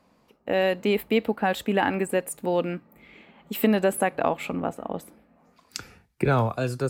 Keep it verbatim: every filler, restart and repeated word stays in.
äh, D F B-Pokalspiele angesetzt wurden. Ich finde, das sagt auch schon was aus. Genau, also das